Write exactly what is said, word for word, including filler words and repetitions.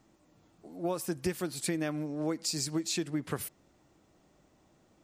what's the difference between them? Which is which should we prefer?